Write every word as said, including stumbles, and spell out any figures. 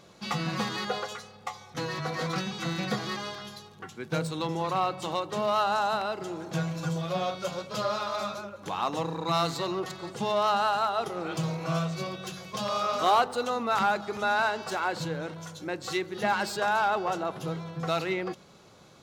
بتسلم مراد تهدار بتسلم مراد تهدار وعلى الرجل تكفار قاتلوا معك ما انت عشر ما تجيب لا عشاء ولا فطر ضريم